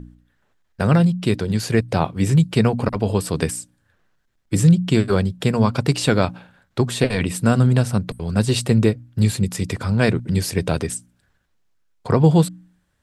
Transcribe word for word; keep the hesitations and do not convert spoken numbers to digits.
ながら日経とニュースレター With 日経のコラボ放送です。With 日経は日経の若手記者が読者やリスナーの皆さんと同じ視点でニュースについて考えるニュースレターです。コラボ放送